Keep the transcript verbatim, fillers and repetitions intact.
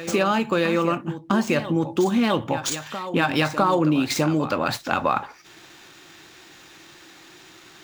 aikoja, jolloin asiat muuttuu helpoksi ja, ja kauniiksi ja muuta vastaavaa.